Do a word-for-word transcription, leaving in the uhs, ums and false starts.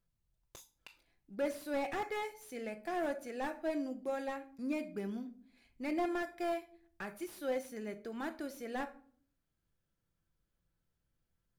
Gbe sue aɖe si le karɔti la ƒe nugbɔ la nye gbemu. Nenema ke ati sue si le tomatosi la